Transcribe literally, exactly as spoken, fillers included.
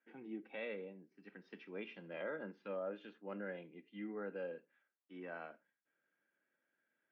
from the U K, and it's a different situation there. And so I was just wondering if you were the the uh,